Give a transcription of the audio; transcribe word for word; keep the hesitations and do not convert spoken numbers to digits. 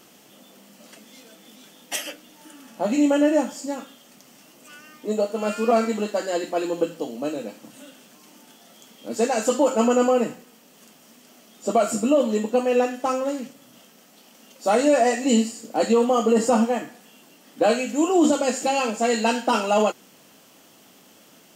Hari ni mana dia? Senyap. Ini Doktor Masturah nanti boleh tanya Alif Alif Membentung. Mana dah? Nah, saya nak sebut nama-nama ni. Sebab sebelum ni bukan main lantang lagi. Saya at least Haji Omar boleh sahkan. Dari dulu sampai sekarang saya lantang lawan